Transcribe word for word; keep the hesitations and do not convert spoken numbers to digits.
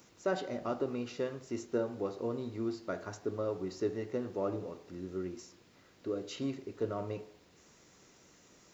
Such an automation system was only used by customers with significant volume of deliveries to achieve economic